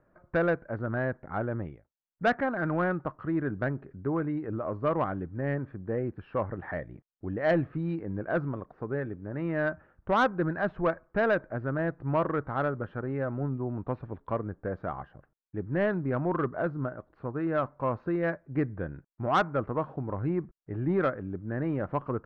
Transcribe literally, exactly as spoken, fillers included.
ثلاث أزمات عالمية. ده كان عنوان تقرير البنك الدولي اللي أصدره عن لبنان في بداية الشهر الحالي، واللي قال فيه إن الأزمة الاقتصادية اللبنانية تعد من أسوأ ثلاث أزمات مرت على البشرية منذ منتصف القرن التاسع عشر. لبنان بيمر بأزمة اقتصادية قاسية جدا، معدل تضخم رهيب، الليرة اللبنانية فقدت